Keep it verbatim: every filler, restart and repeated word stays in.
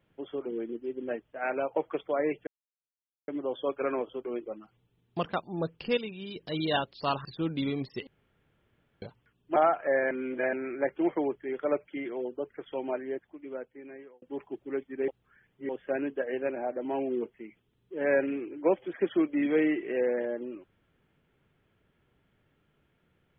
usoo dhaweeyay biidilaahi taala qof kasto ay kamid oo soo garan oo soo dhaweey doona marka ma keligii ayaa tusaalaha soo dhiibay mise ma en laakiin wuxuu watay qalabkii oo dadka Soomaaliyeed ku dhibaateynay oo duurka kula jiray iyo saanida ciidanaha dhamaan wuu watay en goobta iska soo dhiibay en